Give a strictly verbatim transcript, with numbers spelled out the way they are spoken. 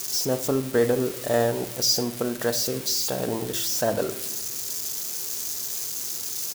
snaffle bridle and a simple dressage style English saddle.